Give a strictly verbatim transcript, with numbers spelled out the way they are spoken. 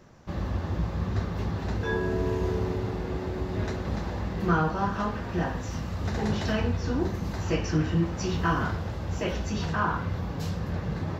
Maurer Hauptplatz. Umsteigenzug sechsundfünfzig A, sechzig A.